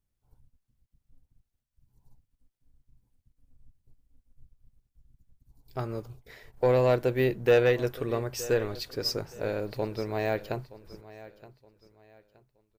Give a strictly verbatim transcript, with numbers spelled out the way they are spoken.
Anladım. Oralarda bir deveyle turlamak isterim açıkçası. Ee, dondurma yerken.